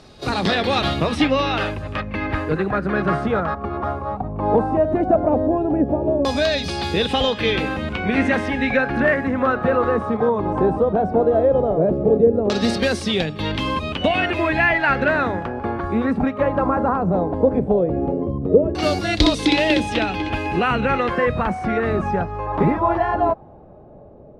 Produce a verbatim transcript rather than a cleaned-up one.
Tá na veia, bora! Vamos embora! Eu digo mais ou menos assim, ó. O cientista profundo me falou uma vez. Ele falou o quê? Me disse assim, diga três desmantelos nesse mundo. Você soube responder a ele ou não? Respondi ele não. Ele disse bem assim, ó. Doido, mulher e ladrão. E lhe expliquei ainda mais a razão. O que foi? Doido não tem consciência. Ladrão não tem paciência. E mulher não...